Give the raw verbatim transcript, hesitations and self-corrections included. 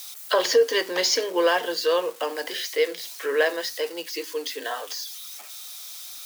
El seu tret més singular resol al mateix temps problemes tècnics i funcionals.